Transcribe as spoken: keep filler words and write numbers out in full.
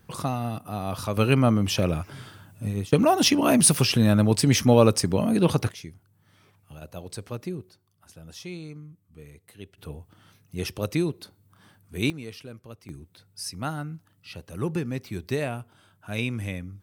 החברים מהממשלה, שהם לא אנשים רעים בסופו של עניין, הם רוצים לשמור על הציבור, הם יגידו לך, תקשיב, הרי אתה רוצה פרטיות, אז לאנשים בקריפטו יש פרטיות, ואם יש להם פרטיות, סימן שאתה לא באמת יודע האם הם